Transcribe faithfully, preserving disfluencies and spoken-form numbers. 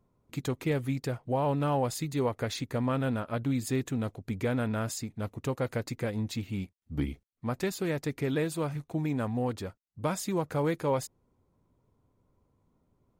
Kitokea vita, wao nao wasije wakashikamana na adui zetu na kupigana nasi na kutoka katika nchi hii. B. Mateso yatekelezwa kumi na moja. Basi wakaweka wasi